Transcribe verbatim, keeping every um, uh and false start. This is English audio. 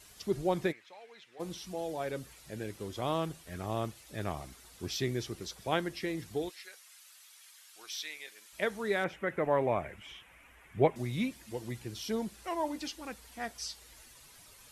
It's with one thing. It's always one small item, and then it goes on and on and on. We're seeing this with this climate change bullshit. We're seeing it in every aspect of our lives. What we eat, what we consume. No, no, we just want to tax